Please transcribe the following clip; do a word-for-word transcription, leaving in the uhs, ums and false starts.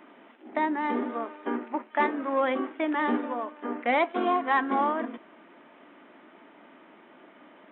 tamango, buscando ese mango que te haga amor.